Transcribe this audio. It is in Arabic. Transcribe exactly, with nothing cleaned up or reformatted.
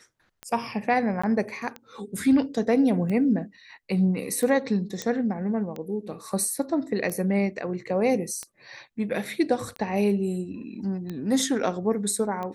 صح، فعلا عندك حق. وفي نقطة تانية مهمة، إن سرعة الانتشار المعلومة المغلوطة خاصة في الأزمات أو الكوارث، بيبقى في ضغط عالي، نشر الأخبار بسرعة